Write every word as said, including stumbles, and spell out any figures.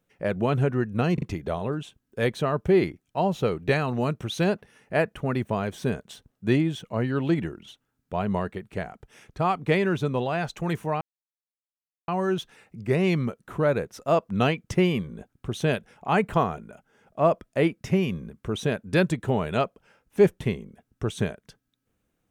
at one hundred ninety dollars. X R P also down one percent at twenty-five cents. These are your leaders by market cap. Top gainers in the last twenty-four hours, Game Credits up nineteen percent. Icon up eighteen percent. Dentacoin up fifteen percent.